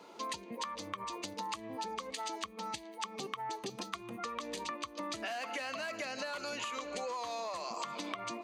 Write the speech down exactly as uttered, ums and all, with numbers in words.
ekene kenelu Chukwu